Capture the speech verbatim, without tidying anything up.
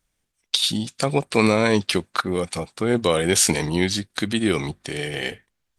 聞いたことない曲は、例えばあれですね、ミュージックビデオ見て、